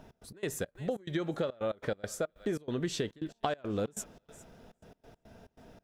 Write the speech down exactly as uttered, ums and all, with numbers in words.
Neyse bu video bu kadar arkadaşlar. Biz onu bir şekilde ayarlarız.